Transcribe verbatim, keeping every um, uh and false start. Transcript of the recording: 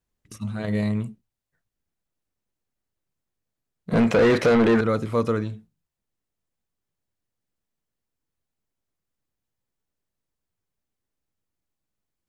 أحسن حاجة يعني. انت ايه بتعمل ايه دلوقتي الفترة دي؟